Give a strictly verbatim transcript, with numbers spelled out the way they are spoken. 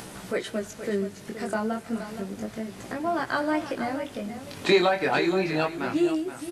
which was food, because I love my food, I did. And well, I, I like it now again. Do you like it? Are you eating up now? Yes.